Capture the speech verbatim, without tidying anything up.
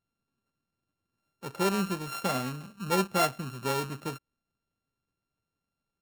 According to the Sun, no passing today because